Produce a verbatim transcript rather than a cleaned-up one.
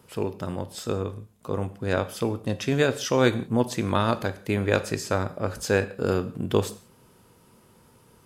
absolútna moc korumpuje absolútne. Čím viac človek moci má, tak tým viac sa chce dostať